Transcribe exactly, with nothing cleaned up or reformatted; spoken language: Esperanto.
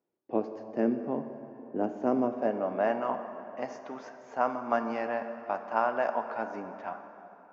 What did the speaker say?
Post tempo la sama fenomeno estus sammaniere fatale okazinta.